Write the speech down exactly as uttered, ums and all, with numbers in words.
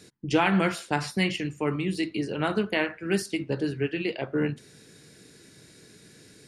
Jarmusch's fascination for music is another characteristic that is readily apparent.